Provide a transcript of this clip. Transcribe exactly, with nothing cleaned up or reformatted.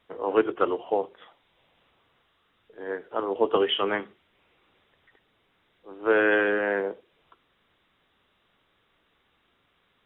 הוריד את הלוחות, את הלוחות הראשונים.